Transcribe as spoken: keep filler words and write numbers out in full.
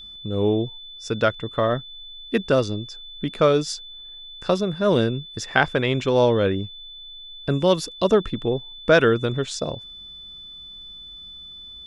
No, said Doctor Carr, it doesn't, because Cousin Helen is half an angel already, and loves other people better than herself.